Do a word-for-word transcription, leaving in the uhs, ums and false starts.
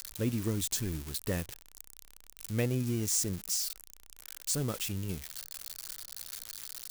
Lady Rose too was dead, many years since. So much he knew.